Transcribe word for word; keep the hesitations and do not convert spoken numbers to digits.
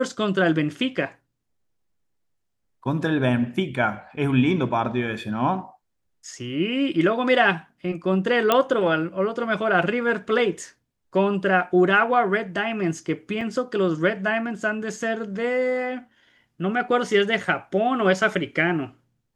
contra el Benfica. Contra el Benfica. Es un lindo partido ese, ¿no? Sí, y luego mira, encontré el otro, el, el otro mejor, a River Plate contra Urawa Red Diamonds, que pienso que los Red Diamonds han de ser de... No me acuerdo si es de Japón o es africano.